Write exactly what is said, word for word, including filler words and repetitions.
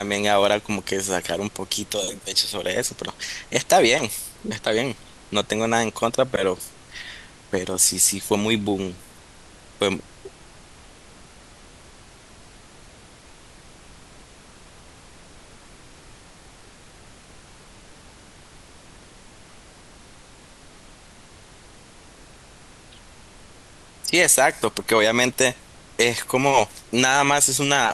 también ahora como que sacar un poquito de pecho sobre eso, pero está bien, está bien. No tengo nada en contra, pero, pero sí, sí, fue muy boom. Fue, sí, exacto, porque obviamente es como, nada más es una,